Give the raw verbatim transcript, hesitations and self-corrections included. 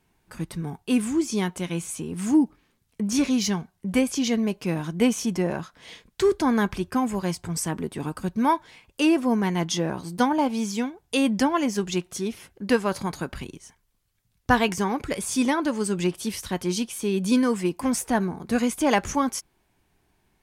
recrutement et vous y intéressez, vous, dirigeants, decision makers, décideurs, tout en impliquant vos responsables du recrutement et vos managers dans la vision et dans les objectifs de votre entreprise. Par exemple, si l'un de vos objectifs stratégiques c'est d'innover constamment, de rester à la pointe